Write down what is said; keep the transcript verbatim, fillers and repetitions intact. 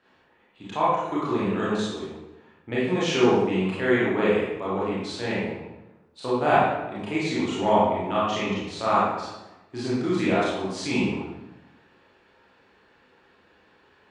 He talked quickly and earnestly, making a show of being carried away by what he was saying, so that, in case he was wrong in not changing sides, his enthusiasm would seem